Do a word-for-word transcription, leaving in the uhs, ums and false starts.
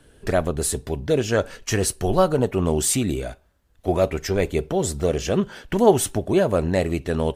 трябва да се поддържа чрез полагането на усилия. Когато човек е по-сдържан, това успокоява нервите на